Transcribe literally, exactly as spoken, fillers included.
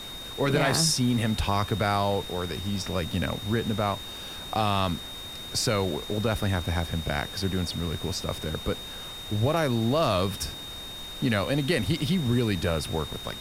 or that yeah. I've seen him talk about, or that he's like, you know, written about. Um, so we'll definitely have to have him back because they're doing some really cool stuff there. But what I loved, you know, and again, he, he really does work with like